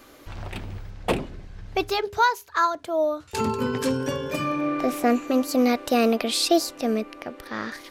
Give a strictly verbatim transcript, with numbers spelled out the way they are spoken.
Mit dem Postauto. Das Sandmännchen hat dir eine Geschichte mitgebracht.